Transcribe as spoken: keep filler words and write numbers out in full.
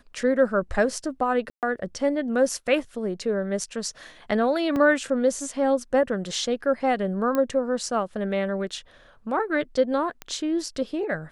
true to her post of bodyguard, attended most faithfully to her mistress, and only emerged from Missus Hale's bedroom to shake her head and murmur to herself in a manner which Margaret did not choose to hear.